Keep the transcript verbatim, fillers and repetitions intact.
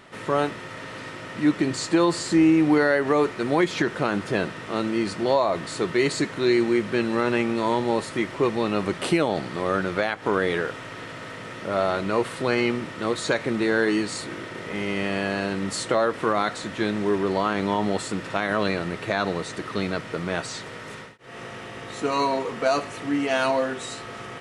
front, you can still see where I wrote the moisture content on these logs. So basically we've been running almost the equivalent of a kiln or an evaporator. Uh, no flame, no secondaries, and starved for oxygen. We're relying almost entirely on the catalyst to clean up the mess. So about three hours